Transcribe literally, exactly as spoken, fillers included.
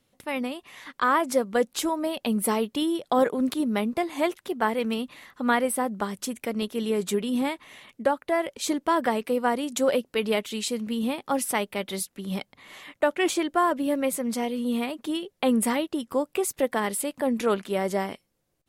ने आज बच्चों में एंजाइटी और उनकी मेंटल हेल्थ के बारे में हमारे साथ बातचीत करने के लिए जुड़ी हैं डॉक्टर शिल्पा गायकवाड़ी, जो एक पीडियाट्रिशियन भी हैं और साइकेट्रिस्ट भी हैं। डॉक्टर शिल्पा अभी हमें समझा रही हैं कि एंजाइटी को किस प्रकार से कंट्रोल किया जाए।